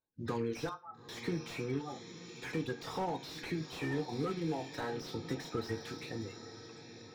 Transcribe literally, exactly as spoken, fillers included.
Dans le jardin de sculptures, plus de trente sculptures monumentales sont exposées toute l'année.